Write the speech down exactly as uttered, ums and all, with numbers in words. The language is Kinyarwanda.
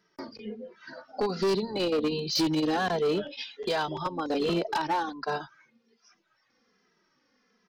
Guverineri Jenerali yamuhamagaye aranga